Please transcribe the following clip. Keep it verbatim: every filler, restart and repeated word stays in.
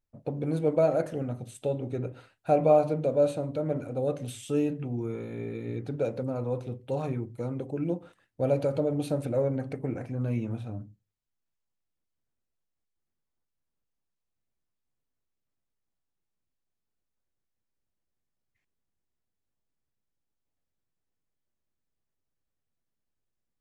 طب بالنسبة بقى للأكل وإنك هتصطاد وكده، هل بقى هتبدأ بقى مثلا تعمل أدوات للصيد وتبدأ تعمل أدوات للطهي والكلام ده كله، ولا تعتمد مثلا في الأول إنك تاكل الأكل ني مثلا؟